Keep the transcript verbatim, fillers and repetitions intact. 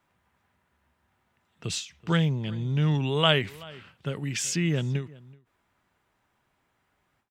The spring and new life that we see in new